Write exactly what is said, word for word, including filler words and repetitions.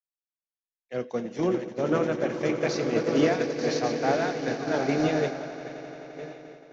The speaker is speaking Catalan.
El conjunt dóna una perfecta simetria ressaltada per una línia de fonament.